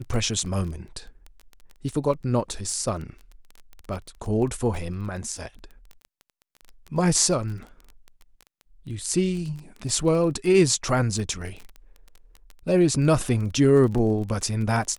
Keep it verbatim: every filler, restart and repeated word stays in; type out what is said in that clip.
precious moment. He forgot not his son, but called for him and said, "My son, you see, this world is transitory. There is nothing durable but in that